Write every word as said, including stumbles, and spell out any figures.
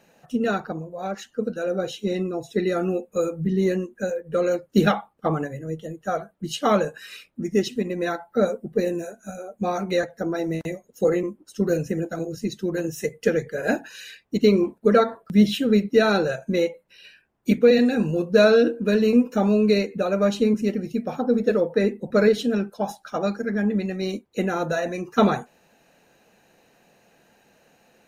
තිනාකම වාර්ෂිකව දල වශයෙන් ඔස්ට්‍රේලියානු billion dollar තිහක් පමණ වෙනවා. ඒ කියන්නේ ඉතාල විශාල විදේශ විනිමයක් උපයන මාර්ගයක් තමයි මේ ෆොරින් ස්ටුඩන්ට්ස් එහෙම නැත්නම් ඕවර්සීස් ස්ටුඩන්ට් සෙක්ටර් එක. ඉතින් ගොඩක් විශ්වවිද්‍යාල මේ ඉපයන මුදල් වලින් තමුන්ගේ දල වශයෙන් සියයට විසිපහක විතර ඔපරේෂනල් කොස්ට් කවර් කරගන්නේ මෙන්න මේ එන ආදායමෙන් තමයි.